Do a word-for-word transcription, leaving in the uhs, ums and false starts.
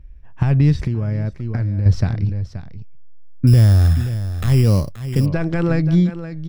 Hadis riwayat An-Nasa'i. Nah, nah, ayo, ayo kencangkan, kencangkan lagi, lagi